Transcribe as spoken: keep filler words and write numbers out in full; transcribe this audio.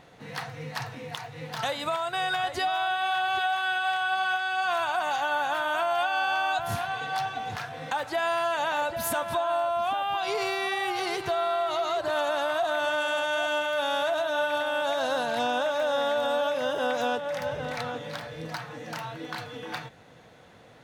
ایوان نجف عجب صفایی دارد